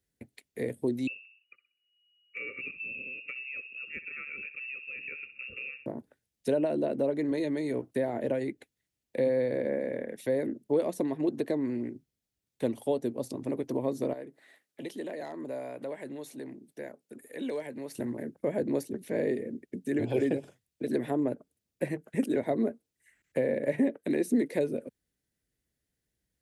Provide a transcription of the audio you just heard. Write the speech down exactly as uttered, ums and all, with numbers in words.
آآ خديه قُلت لها: "لأ، لأ، ده راجل مِيّة، مِيّة وبتاع، إيه رأيِك؟" آآ فاهم؟ وهي أصلًا محمود ده كان كان خاطب أصلًا، فأنا كنت باهزر عادي. قالت لي: "لأ يا عم ده ده واحد مسلم وبتاع." قُلت لها: "إيه اللي واحد مسلم؟ ما يبقى واحد مسلم فيها إيه يعني، أنتِ ليه بتقولي ده؟" قالت لي: "محمد" قالت لي: "محمد آآ أنا اسمي كذا."